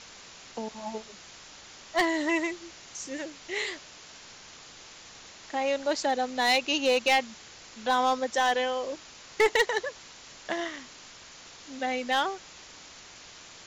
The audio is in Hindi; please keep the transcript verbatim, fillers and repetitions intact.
Oo. कहीं उनको शर्म ना आए कि ये क्या ड्रामा मचा रहे हो। नहीं ना।